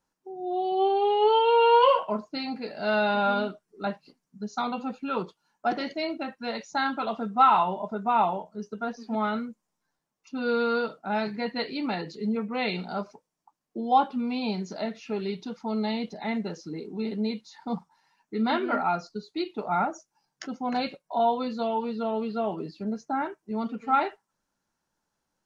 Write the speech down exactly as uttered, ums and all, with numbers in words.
or think uh, like the sound of a flute. But I think that the example of a bow, of a bow is the best one to uh, get the image in your brain of what means actually to phonate endlessly. We need to remember mm-hmm. us, to speak to us, to phonate always, always, always, always. You understand? You want to try?